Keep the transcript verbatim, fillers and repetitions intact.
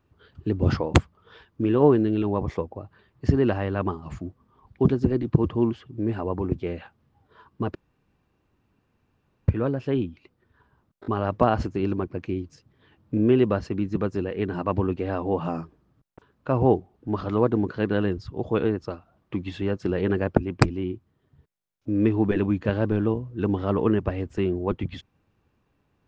le boshofo. Meroho e neng e leng wa bohlokwa e se le lehae la mafu, o tletse ka di-potholes mme ha wa bolokeha. Maphelo a lahlehile, malapa a setse e le maqaketse, mme le basebetsi ba tsela ena ha ba bolokeha ho hang. Ka hoo, mokgatlo wa Democratic Alliance o kgweetsa tokiso ya tsela ena ka pele pele, mme ho be le boikarabelo le moralo o nepahetseng wa tokiso.